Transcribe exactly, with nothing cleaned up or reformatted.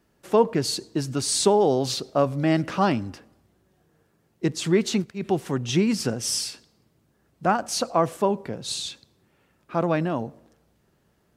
Focus is the souls of mankind. It's reaching people for Jesus. That's our focus. How do I know?